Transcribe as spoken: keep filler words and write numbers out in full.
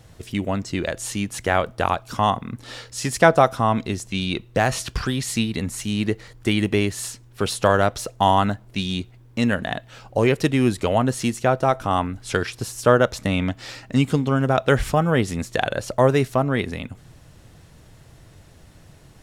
if you want to at seed scout dot com. seed scout dot com is the best pre-seed and seed database for startups on the internet. All you have to do is go onto seed scout dot com, search the startup's name, and you can learn about their fundraising status. Are they fundraising?